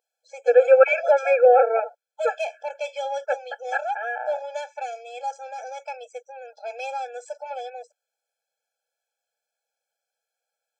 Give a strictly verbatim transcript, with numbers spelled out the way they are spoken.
Sí, pero yo voy a ir con mi gorro. ¿Por qué? Porque yo voy con mi gorro, con una franela, o sea, una, una camiseta, una remera, no sé cómo lo llamamos.